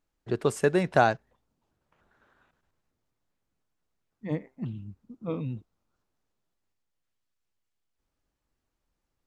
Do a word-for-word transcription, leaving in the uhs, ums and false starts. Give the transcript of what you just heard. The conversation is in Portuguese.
Eu tô sedentário. É, hum, hum.